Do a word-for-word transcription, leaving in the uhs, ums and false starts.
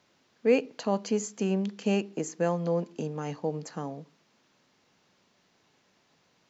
Red Tortoise Steamed Cake is well known in my hometown